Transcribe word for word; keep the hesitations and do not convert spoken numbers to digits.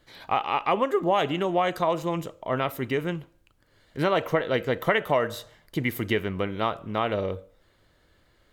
I I wonder why. Do you know why college loans are not forgiven? It's not like credit like like credit cards can be forgiven, but not not a.